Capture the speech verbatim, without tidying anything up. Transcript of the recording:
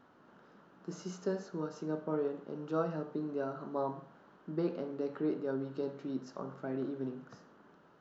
the sisters who are Singaporean enjoy helping their mum bake and decorate their weekend treats on Friday evenings